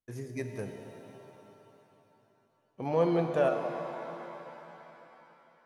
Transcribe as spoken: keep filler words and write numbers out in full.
لذيذ جدًا. المهم أنت